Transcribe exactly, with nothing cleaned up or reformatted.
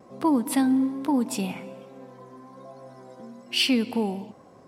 不增不减。是故